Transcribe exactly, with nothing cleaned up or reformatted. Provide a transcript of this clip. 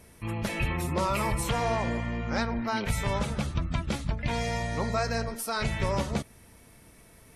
Ma non so e non penso, non vedo e non sento,